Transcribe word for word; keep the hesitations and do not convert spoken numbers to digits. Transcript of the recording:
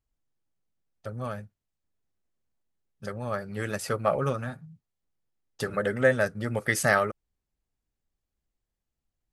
Đúng rồi, đúng rồi, như là siêu mẫu luôn á. Chừng mà đứng lên là như một cây sào luôn.